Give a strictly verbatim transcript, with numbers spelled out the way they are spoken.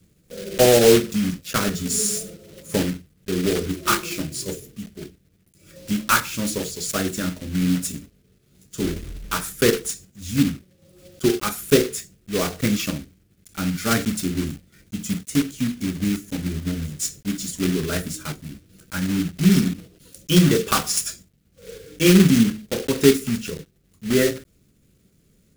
all the charges from the world, the actions of people, the actions of society and community to affect you, to affect your attention and drag it away. It will take you away from your moment, which is where your life is happening. And you will be in the past, in the purported future, where